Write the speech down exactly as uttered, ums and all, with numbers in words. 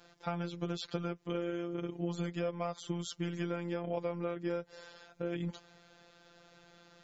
tanish-bilish qilib, o'ziga maxsus belgilangan odamlarga